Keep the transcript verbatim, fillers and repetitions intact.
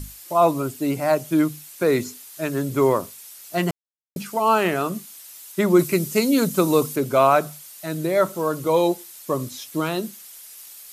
problems that he had to face and endure. And in triumph, he would continue to look to God and therefore go from strength